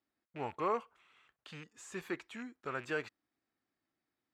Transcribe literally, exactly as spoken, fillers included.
ou encore qui s'effectue dans la direction